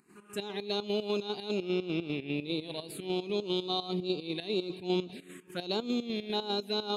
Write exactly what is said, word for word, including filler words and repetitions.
تعلمون أني رسول الله إليكم فلما ذاقوا